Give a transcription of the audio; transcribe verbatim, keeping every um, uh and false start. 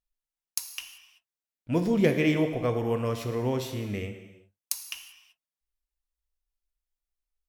Mũthuri agĩrĩirwo kũgagũrwo na ũcũrũ rũcinĩ.